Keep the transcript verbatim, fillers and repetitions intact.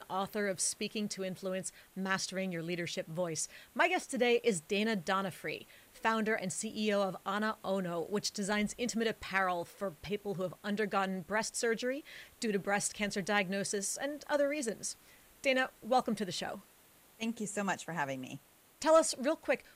author of Speaking to Influence, Mastering Your Leadership Voice. My guest today is Dana Donofree, founder and C E O of Ana Ono, which designs intimate apparel for people who have undergone breast surgery due to breast cancer diagnosis and other reasons. Dana, welcome to the show. Thank you so much for having me. Tell us real quick,